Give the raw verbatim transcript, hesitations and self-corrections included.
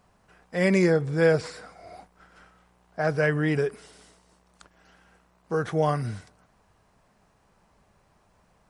any of this as I read it. Verse one.